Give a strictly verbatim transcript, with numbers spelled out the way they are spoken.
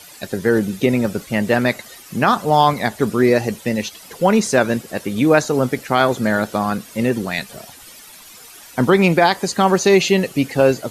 at the very beginning of the pandemic, not long after Bria had finished twenty-seventh at the U S Olympic Trials Marathon in Atlanta. I'm bringing back this conversation because a